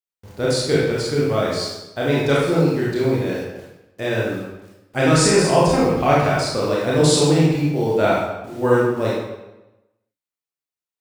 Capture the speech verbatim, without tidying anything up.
That's good. That's good advice. I mean, definitely you're doing it. And I know I say this all the time with podcasts, but like I know so many people that were like